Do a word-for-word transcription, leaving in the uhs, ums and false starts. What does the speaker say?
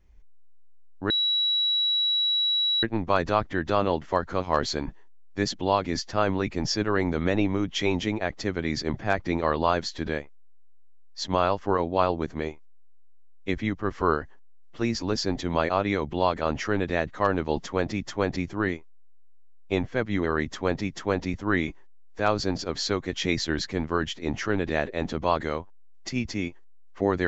Written by Doctor Donald Farquharson, this blog is timely considering the many mood-changing activities impacting our lives today. Smile for a while with me. If you prefer, please listen to my audio blog on Trinidad Carnival twenty twenty-three. In February twenty twenty-three, thousands of soca chasers converged in Trinidad and Tobago, T T, for their